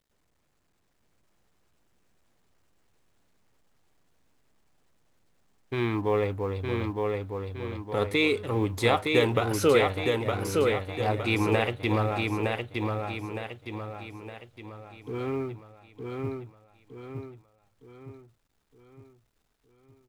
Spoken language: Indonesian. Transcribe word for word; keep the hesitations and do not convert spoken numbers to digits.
Hmm, boleh, boleh, Hmm, boleh. boleh, boleh, Hmm, boleh. boleh, Berarti boleh, boleh. rujak Berarti dan bakso ya, rujak dan bakso ya, rujak dan lagi bakso menarik di ya, Malang. lagi menarik di Malang. Lagi menarik di Malang. Lagi menarik di Malang. Hmm, hmm, hmm, hmm.